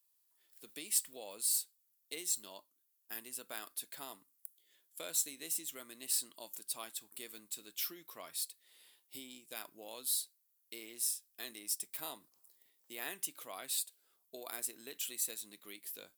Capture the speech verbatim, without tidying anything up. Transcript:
The beast was, is not, and is about to come. Firstly, this is reminiscent of the title given to the true Christ, he that was, is, and is to come. The Antichrist, or as it literally says in the Greek, the